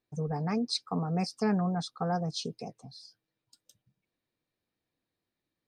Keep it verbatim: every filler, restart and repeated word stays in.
durant anys com a mestra en una escola de xiquetes.